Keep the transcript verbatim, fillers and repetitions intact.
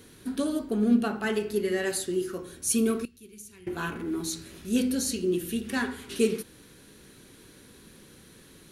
Todo como un papá le quiere dar a su hijo, sino que quiere salvarnos. Y esto significa que